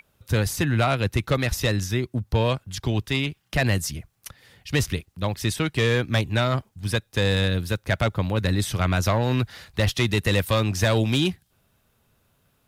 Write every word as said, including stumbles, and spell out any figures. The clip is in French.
cellulaire a été commercialisé ou pas du côté canadien. Je m'explique. Donc, c'est sûr que maintenant, vous êtes euh, vous êtes capable comme moi d'aller sur Amazon, d'acheter des téléphones Xiaomi.